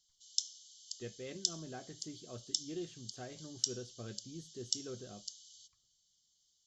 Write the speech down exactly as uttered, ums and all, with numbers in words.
Der Bandname leitet sich aus der irischen Bezeichnung für das Paradies der Seeleute ab.